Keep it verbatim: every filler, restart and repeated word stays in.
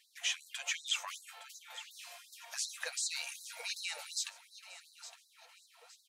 to choose from. As you can see, the median